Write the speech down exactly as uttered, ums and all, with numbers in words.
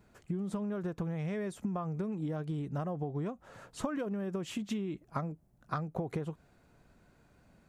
윤석열 대통령의 해외 순방 등 이야기 나눠보고요. 설 연휴에도 쉬지 않, 않고 계속